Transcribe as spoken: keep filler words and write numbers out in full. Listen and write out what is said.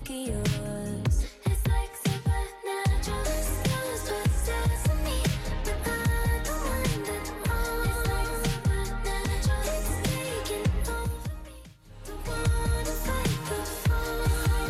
yours. It's like supernatural. Excuse what sesame, but I don't mind at all. It's like supernatural. It's taking over me. Don't wanna fight the fall.